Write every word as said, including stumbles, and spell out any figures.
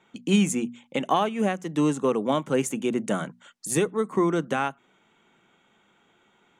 Easy, and all you have to do is go to one place to get it done. ZipRecruiter dot com